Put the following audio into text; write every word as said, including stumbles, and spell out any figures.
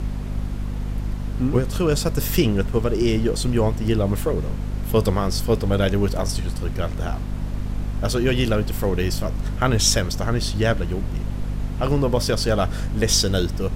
Mm. Och jag tror jag satte fingret på vad det är som jag inte gillar med Frodo. Förutom hans, förutom med Elijah Woods ansiktsuttryck och allt det här. Alltså jag gillar inte Frodo i svart. Han är sämst, han är så jävla jobbig. Han rundar bara ser så jävla ledsen ut och